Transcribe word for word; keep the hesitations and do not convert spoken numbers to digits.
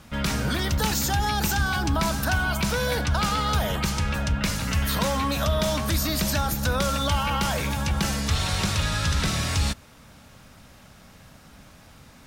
Leave the shadows on my past behind. Told me all this is just a lie.